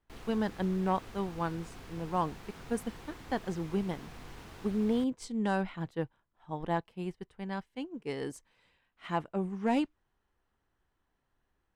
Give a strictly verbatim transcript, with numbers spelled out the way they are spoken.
women are not the ones in the wrong because the fact that as women, we need to know how to hold our keys between our fingers, have a rape